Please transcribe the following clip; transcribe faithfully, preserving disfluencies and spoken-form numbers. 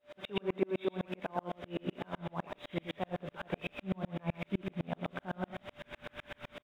what you want to do is you want to get all of the um, whites to instead of the putty, you want a nice even yellow color.